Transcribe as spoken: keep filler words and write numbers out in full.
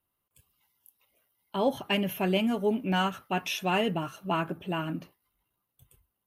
Auch eine Verlängerung nach Bad Schwalbach war geplant.